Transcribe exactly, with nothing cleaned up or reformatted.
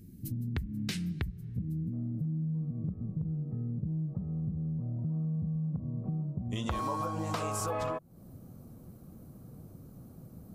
I nie ma we mnie nic